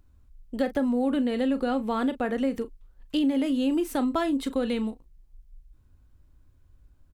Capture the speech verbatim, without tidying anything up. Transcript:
గత మూడు నెలలుగా వాన పడలేదు. ఈ నెల ఏమీ సంపాయించుకోలేము.